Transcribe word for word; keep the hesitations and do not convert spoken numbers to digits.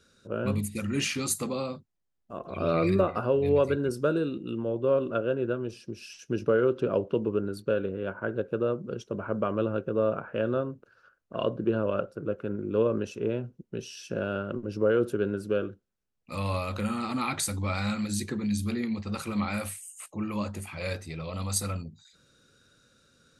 ما فاهم. بتسرش يا اسطى بقى؟ آه ولا لا، هو يعني؟ بالنسبة لي الموضوع الأغاني ده مش مش مش بايوتي أو توب بالنسبة لي، هي حاجة كده قشطة بحب أعملها كده أحيانا أقضي بيها وقت، لكن اللي هو مش إيه مش آه مش بايوتي بالنسبة لي. اه، لكن انا انا عكسك بقى. يعني انا المزيكا بالنسبه لي متداخله معايا في كل وقت في حياتي. لو انا مثلا